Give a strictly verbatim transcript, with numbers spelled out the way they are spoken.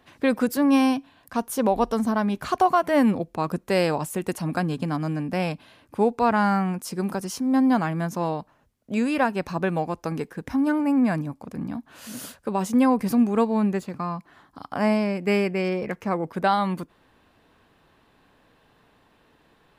그리고 그중에 같이 먹었던 사람이 카더가든 오빠, 그때 왔을 때 잠깐 얘기 나눴는데 그 오빠랑 지금까지 십몇 년 알면서 유일하게 밥을 먹었던 게 그 평양냉면이었거든요. 그 맛있냐고 계속 물어보는데 제가 아, 네, 네, 네 이렇게 하고 그 다음부터